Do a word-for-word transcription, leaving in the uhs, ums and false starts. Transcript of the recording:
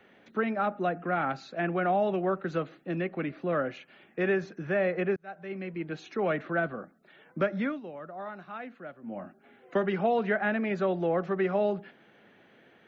spring up like grass, and when all the workers of iniquity flourish, it is they, it is that they may be destroyed forever. But you, Lord, are on high forevermore. For behold your enemies, O Lord, for behold